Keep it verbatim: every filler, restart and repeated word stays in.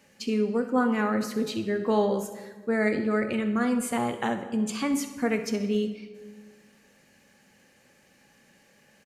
to work long hours to achieve your goals, where you're in a mindset of intense productivity